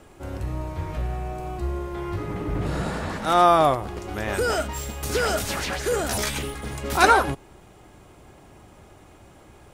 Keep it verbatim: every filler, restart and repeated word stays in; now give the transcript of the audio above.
Oh, man. I don't...